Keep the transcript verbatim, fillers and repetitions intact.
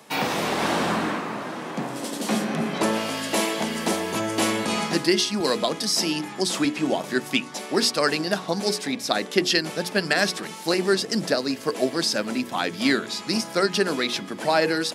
The dish you are about to see will sweep you off your feet. We're starting in a humble street-side kitchen that's been mastering flavors in deli for over seventy-five years. These third-generation proprietors